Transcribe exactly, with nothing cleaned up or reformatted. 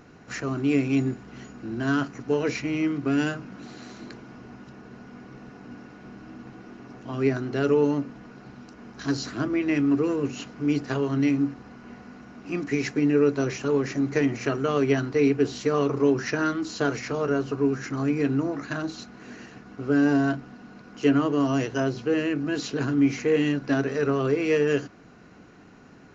شانی این نقل باشیم و آینده رو از همین امروز می توانیم این پیش بینی رو داشته باشیم که انشالله آینده بسیار روشن سرشار از روشنایی نور هست و جناب آقای غزوه مثل همیشه در ارائه